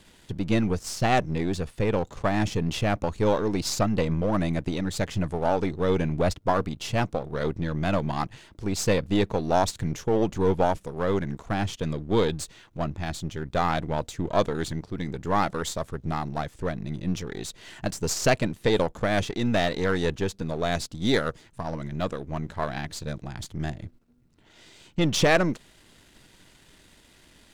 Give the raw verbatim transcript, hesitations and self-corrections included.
To begin with sad news, a fatal crash in Chapel Hill early Sunday morning at the intersection of Raleigh Road and West Barbie Chapel Road near Meadowmont. Police say a vehicle lost control, drove off the road, and crashed in the woods. One passenger died while two others, including the driver, suffered non-life-threatening injuries. That's the second fatal crash in that area just in the last year, following another one-car accident last May. In Chatham,